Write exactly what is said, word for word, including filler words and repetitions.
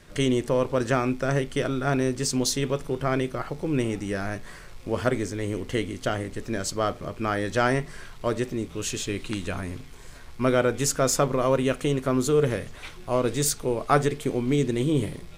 यकीनी तौर पर जानता है कि अल्लाह ने जिस मुसीबत को उठाने का हुक्म नहीं दिया है वो हरगिज़ नहीं उठेगी, चाहे जितने असबाब अपनाए जाएं और जितनी कोशिशें की जाएं। मगर जिसका सब्र और यकीन कमज़ोर है और जिसको अज्र की उम्मीद नहीं है